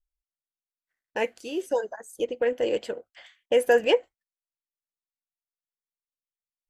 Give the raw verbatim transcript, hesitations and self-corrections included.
Aquí son las siete y cuarenta y ocho. ¿Estás bien?